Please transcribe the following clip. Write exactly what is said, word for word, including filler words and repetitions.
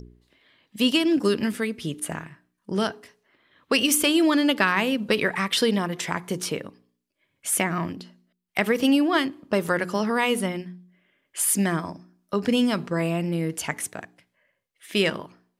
Vegan gluten-free pizza. Look. What you say you want in a guy, but you're actually not attracted to. Sound. Everything You Want by Vertical Horizon. Smell. Opening a brand new textbook. Feel.